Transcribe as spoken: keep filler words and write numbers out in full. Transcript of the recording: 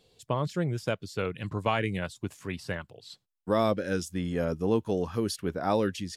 sponsoring this episode and providing us with free samples. Rob, as the uh, the local host with allergies